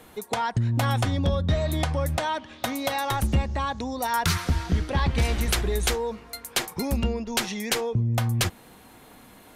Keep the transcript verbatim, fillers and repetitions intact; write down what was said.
quatro, nave modelo importado e ela senta do lado. E pra quem desprezou, o mundo girou.